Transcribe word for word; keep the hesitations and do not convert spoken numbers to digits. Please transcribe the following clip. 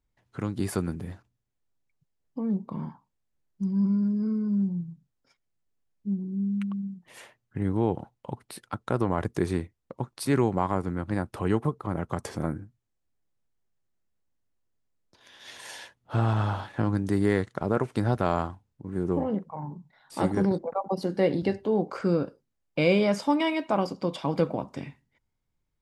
그런 게 있었는데. 그러니까. 음, 음, 그리고 억지, 아까도 말했듯이 억지로 막아두면 그냥 더 역효과가 날 것 같아서 나는. 아, 형, 근데 이게 까다롭긴 하다. 우리도 그러니까. 아, 지금, 그리고 내가 봤을 때 이게 또 그 애의 성향에 따라서 또 좌우될 것 같아.